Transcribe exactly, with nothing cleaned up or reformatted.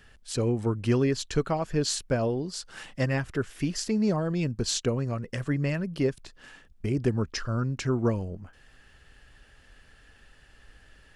So Virgilius took off his spells, and after feasting the army and bestowing on every man a gift, bade them return to Rome.